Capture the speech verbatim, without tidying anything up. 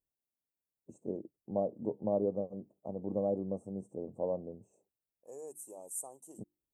İşte Ma- Mario'dan hani buradan ayrılmasını isterim falan demiş. Evet ya sanki